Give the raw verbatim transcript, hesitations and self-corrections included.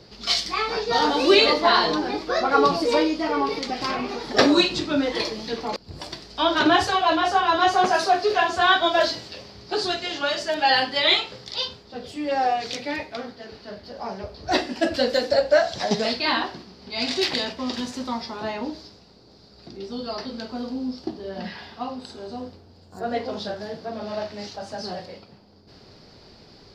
Oui, oui, tu peux mettre le temps. On ramasse, on ramasse, on ramasse, on s'assoit tout ensemble. On va te souhaiter joyeux Saint-Valentin. As-tu euh, quelqu'un? Ah là. Quelqu'un? Il y a un truc qui n'a pas resté ton chandail haut. Les autres ont tout le col rouge et de rose, eux autres. Va mettre ton chandail. Va, maman va te mettre passer sur la tête.